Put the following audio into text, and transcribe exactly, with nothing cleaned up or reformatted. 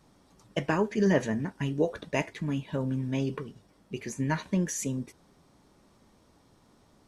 About eleven I walked back to my home in Maybury, because nothing seemed